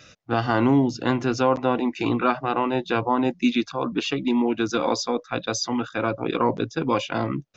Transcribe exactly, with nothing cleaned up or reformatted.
و هنوز انتظار داریم که این رهبران جوان دیجیتال به شکلی معجزه‌آسا تجسم خردهای رابطه باشند.